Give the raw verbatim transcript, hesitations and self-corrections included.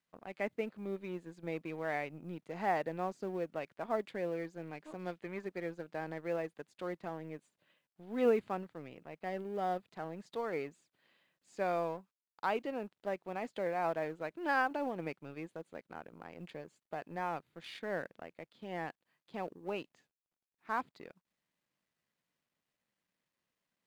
Like, I think movies is maybe where I need to head. And also with, like, the hard trailers and, like, some of the music videos I've done, I realized that storytelling is really fun for me. Like, I love telling stories. So I didn't, like, when I started out, I was like, nah, I don't want to make movies. That's, like, not in my interest. But now, for sure, like, I can't, can't wait. Have to.